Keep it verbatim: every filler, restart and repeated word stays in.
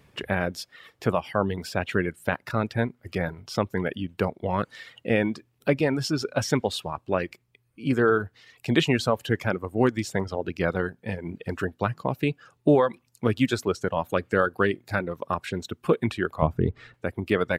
which adds to the harming saturated fat content. Again, something that you don't want. And again, this is a simple swap, like either condition yourself to kind of avoid these things altogether and, and drink black coffee, or like you just listed off, like there are great kind of options to put into your coffee that can give it that